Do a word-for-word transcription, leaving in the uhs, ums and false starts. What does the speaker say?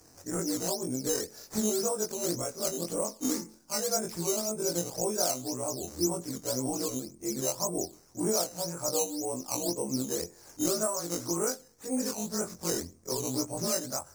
이런 얘기를 하고 있는데, 지금 윤석열 대통령이 말씀하신 것처럼 한 해간의 주변한들에 대해서 거의 다 양보를 하고 일본식 입장에 오전 얘기를 하고 우리가 사실 가져온 건 아무것도 없는데, 이런 상황에서 그거를 생리적 컴플렉스 프레임, 여기서 우리가 벗어나야 된다.